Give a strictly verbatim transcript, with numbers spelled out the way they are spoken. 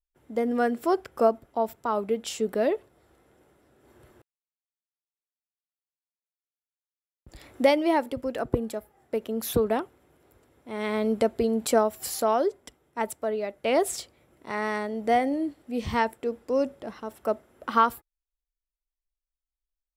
Then one fourth cup of powdered sugar. Then we have to put a pinch of baking soda and a pinch of salt as per your taste. And then we have to put a half cup half